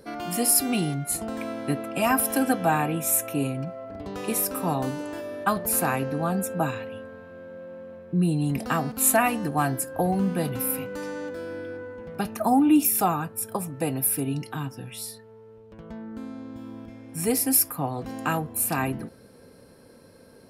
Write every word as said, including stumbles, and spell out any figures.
This means that after the body, skin is called outside one's body, meaning outside one's own benefit, but only thoughts of benefiting others. This is called outside.